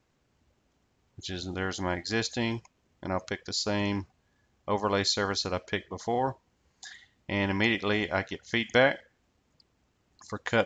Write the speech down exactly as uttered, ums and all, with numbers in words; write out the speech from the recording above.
which is, there's my existing, and I'll pick the same overlay surface that I picked before, and immediately I get feedback for cut